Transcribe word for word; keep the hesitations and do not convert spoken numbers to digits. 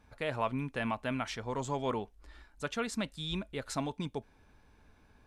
také hlavním tématem našeho rozhovoru. Začali jsme tím, jak samotný pop